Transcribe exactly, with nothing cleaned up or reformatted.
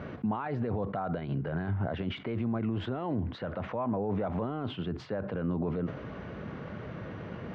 mais derrotada ainda, né? A gente teve uma ilusão, de certa forma, houve avanços, etcétera, no governo